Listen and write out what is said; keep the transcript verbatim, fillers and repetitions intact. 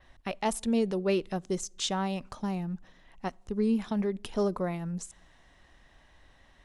I estimated the weight of this giant clam at three hundred kilograms.